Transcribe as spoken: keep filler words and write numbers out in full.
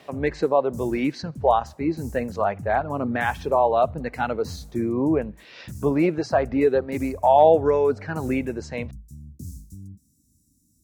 a mix of other beliefs and philosophies and things like that. I want to mash it all up into kind of a stew and believe this idea that maybe all roads kind of lead to the same